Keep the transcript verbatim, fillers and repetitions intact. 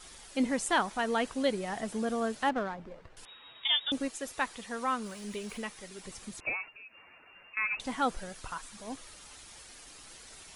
In herself, I like Lydia as little as ever I did. I think we've suspected her wrongly in being connected with this conspiracy. To help her, if possible.